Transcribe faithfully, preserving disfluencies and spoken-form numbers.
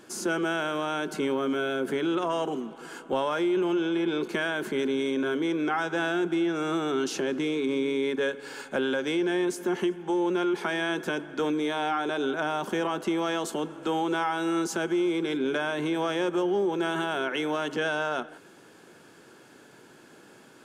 السماوات وما في الأرض وويل للكافرين من عذاب شديد الذين يستحبون الحياة الدنيا على الآخرة ويصدون عن سبيل الله ويبغونها عوجا